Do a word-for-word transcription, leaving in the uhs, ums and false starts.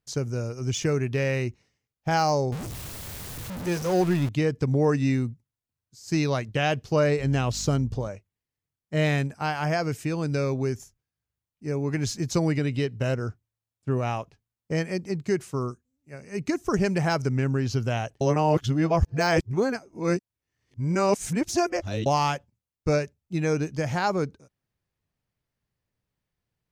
of the of the show today, how the older you get, the more you see like dad play and now son play. And I, I have a feeling though with, you know, we're going to, it's only going to get better throughout, and, and, and good for, you know, good for him to have the memories of that. Well, no, because we are no flips a lot, but you know, to, to have a,